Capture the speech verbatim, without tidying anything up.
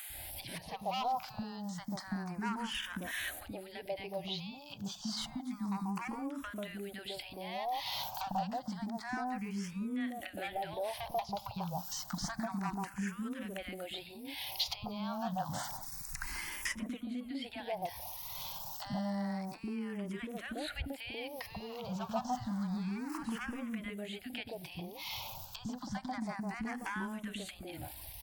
Il faut savoir que cette démarche au niveau de la pédagogie est issue d'une rencontre de Rudolf Steiner avec le directeur de l'usine Waldorf-Astoria. C'est pour ça que l'on parle toujours de la pédagogie Steiner-Waldorf. C'était une usine de cigarettes. Euh, et euh, le directeur souhaitait que les enfants de ses ouvriers reçoivent une pédagogie de qualité, et c'est pour ça qu'il a fait appel à Rudolf Steiner.